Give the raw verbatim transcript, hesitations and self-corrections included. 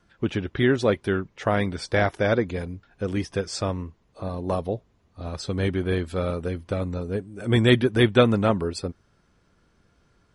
which it appears like they're trying to staff that again, at least at some uh, level. Uh, so maybe they've uh, they've done the. They, I mean, they they've done the numbers. And